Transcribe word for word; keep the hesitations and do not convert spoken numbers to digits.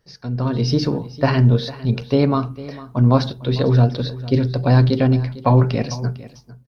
Skandaali sisu, tähendus ning teema on vastutus ja usaldus, kirjutab ajakirjanik Paul Kersna.